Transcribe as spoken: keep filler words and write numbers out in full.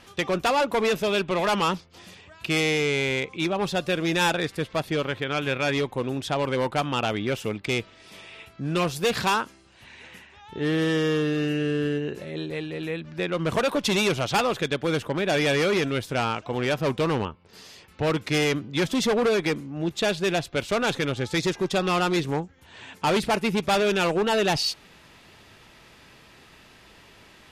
Te contaba al comienzo del programa que íbamos a terminar este espacio regional de radio con un sabor de boca maravilloso, el que nos deja el, el, el, el, el, de los mejores cochinillos asados que te puedes comer a día de hoy en nuestra comunidad autónoma. Porque yo estoy seguro de que muchas de las personas que nos estáis escuchando ahora mismo habéis participado en alguna de las